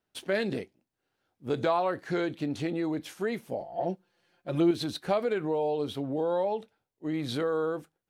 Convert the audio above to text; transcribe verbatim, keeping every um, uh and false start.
spending. The dollar could continue its free fall and lose its coveted role as the world reserve